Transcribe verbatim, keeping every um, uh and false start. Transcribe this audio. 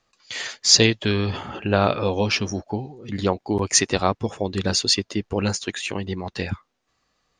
C'est de La Rochefoucauld, Liancourt, et cætera pour fonder la Société pour l'instruction élémentaire.